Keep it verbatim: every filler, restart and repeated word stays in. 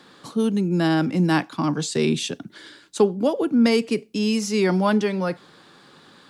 including them in that conversation. So what would make it easier? I'm wondering, like,